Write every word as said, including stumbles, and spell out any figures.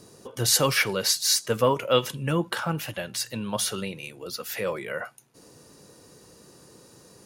The Socialists, the vote of no confidence in Mussolini was a failure.